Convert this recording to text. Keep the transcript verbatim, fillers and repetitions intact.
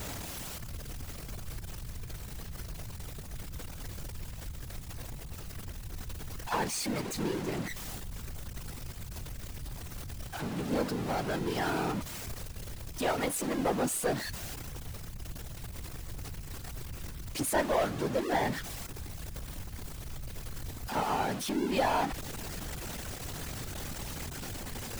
Haşmet miydin? Biliyordum bu adamı ya. Geometrinin babası. Pisagor'du değil mi? Aa, kimdi ya?